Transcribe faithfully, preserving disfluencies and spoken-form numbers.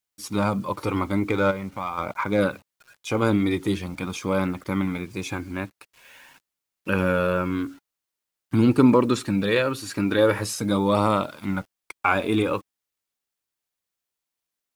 بس دهب اكتر مكان كده ينفع حاجه شبه المديتيشن كده شويه، انك تعمل مديتيشن هناك. أم، ممكن برضو اسكندريه، بس اسكندريه بحس جوها انك عائلي